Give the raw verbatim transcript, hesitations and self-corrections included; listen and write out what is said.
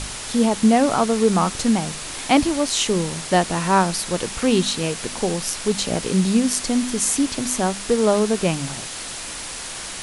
He had no other remark to make, and he was sure that the house would appreciate the course which had induced him to seat himself below the gangway.